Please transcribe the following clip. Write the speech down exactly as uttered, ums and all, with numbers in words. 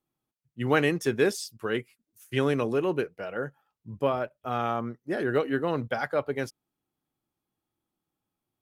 you went into this break feeling a little bit better, but um, yeah, you're go you're going back up against